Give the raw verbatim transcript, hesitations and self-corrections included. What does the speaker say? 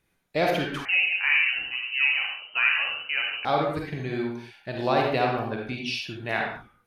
After out of the canoe and lie down on the beach to nap.